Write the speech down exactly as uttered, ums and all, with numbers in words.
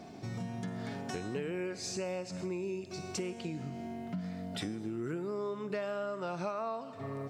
The nurse asked me to take you to the room down the hall.